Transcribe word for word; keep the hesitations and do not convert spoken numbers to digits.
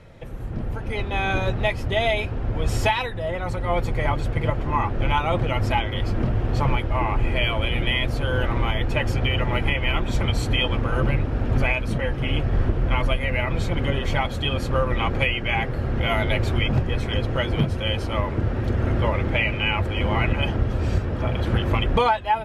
Freaking uh, next day was Saturday, and I was like, oh, it's okay, I'll just pick it up tomorrow. They're not open on Saturdays. So I'm like, oh, hell, they didn't answer. And I'm like, I text the dude, I'm like, hey, man, I'm just going to steal the Bourbon, because I had a spare key. And I was like, hey, man, I'm just going to go to your shop, steal the Suburban, and I'll pay you back uh, next week. Yesterday is President's Day, so I'm going to pay him now for the alignment. I thought it was pretty funny. But that was